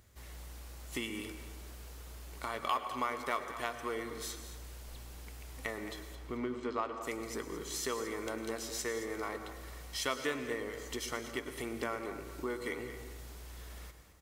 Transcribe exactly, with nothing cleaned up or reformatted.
The I've optimized out the pathways and removed a lot of things that were silly and unnecessary, and I'd shoved in there just trying to get the thing done and working.